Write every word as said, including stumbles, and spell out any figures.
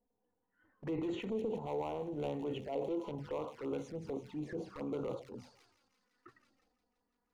They distributed Hawaiian language Bibles and taught the lessons of Jesus from the Gospels.